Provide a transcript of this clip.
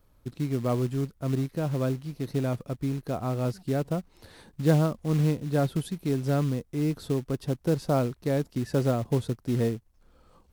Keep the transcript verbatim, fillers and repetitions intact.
मौजूदगी के बावजूद अमेरिका हवालगी के खिलाफ अपील का आगाज़ किया था, जहां उन्हें जासूसी के इल्ज़ाम में एक सौ पचहत्तर साल कैद की सज़ा हो सकती है।